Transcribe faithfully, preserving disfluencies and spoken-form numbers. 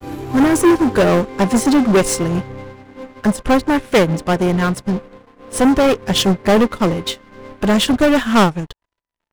When I was a little girl, I visited Wesley and surprised my friends by the announcement, "Someday I shall go to college, but I shall go to Harvard."